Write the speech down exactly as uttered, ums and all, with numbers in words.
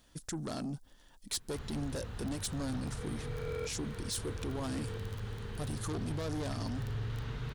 to run, expecting that the next moment we should be swept away. But he caught me by the arm